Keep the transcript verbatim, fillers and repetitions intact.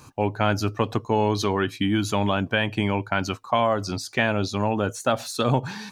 all kinds of protocols, or if you use online banking, all kinds of cards and scanners and all that stuff. So